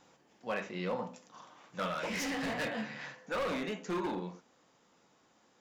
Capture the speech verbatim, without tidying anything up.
What if you don't? No, no. No, you need two.